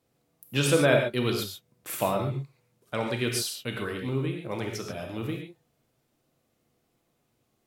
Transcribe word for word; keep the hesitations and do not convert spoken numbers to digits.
Just in that it was fun. I don't think it's a great movie. I don't think it's a bad movie.